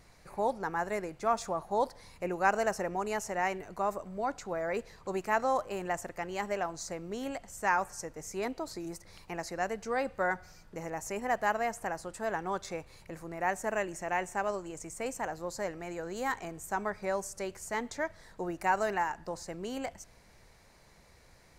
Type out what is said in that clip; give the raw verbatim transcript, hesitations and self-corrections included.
Holt, la madre de Joshua Holt. El lugar de la ceremonia será en Gov Mortuary, ubicado en las cercanías de la once mil South setecientos East, en la ciudad de Draper, desde las seis de la tarde hasta las ocho de la noche. El funeral se realizará el sábado dieciséis a las doce del mediodía en Summerhill Stake Center, ubicado en la doce mil